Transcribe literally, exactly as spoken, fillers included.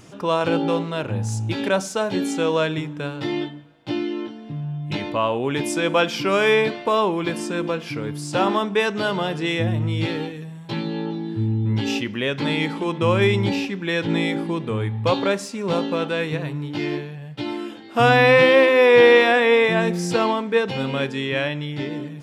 Клара Донна Рес и красавица Лолита. И по улице большой, по улице большой, в самом бедном одеянии, нищий бледный и худой, нищий бледный и худой, попросила подаяние. Ай-яй-яй, в самом бедном одеянии.